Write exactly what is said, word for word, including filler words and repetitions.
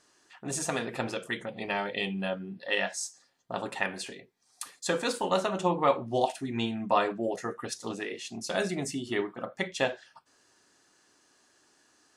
And this is something that comes up frequently now in um, A S level chemistry. So first of all, let's have a talk about what we mean by water crystallization. So as you can see here, we've got a picture